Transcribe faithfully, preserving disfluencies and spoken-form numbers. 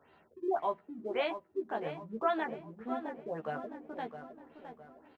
신의 업체들의 그러니까요 무관한 분석 결과가 쏟아지고